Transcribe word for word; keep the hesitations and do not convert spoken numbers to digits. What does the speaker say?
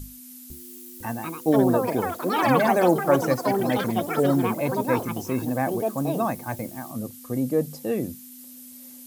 And that's all good. And now they're all processed, you can make an informed and educated decision about which one you like. I think that one looks pretty good too.